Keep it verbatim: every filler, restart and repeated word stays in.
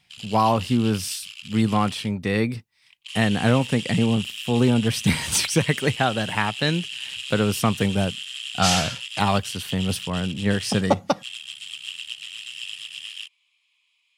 while he was relaunching Dig. And I don't think anyone fully understands exactly how that happened, but it was something that uh, Alex is famous for in New York City.